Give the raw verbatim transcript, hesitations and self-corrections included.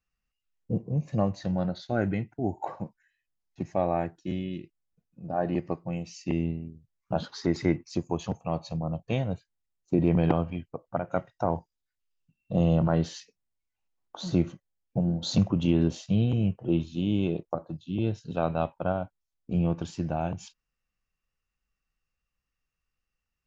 Um, um final de semana só é bem pouco. Te falar que daria para conhecer. Acho que se, se, se fosse um final de semana apenas, seria melhor vir para a capital. É, mas se com cinco dias assim, três dias, quatro dias, já dá para ir em outras cidades.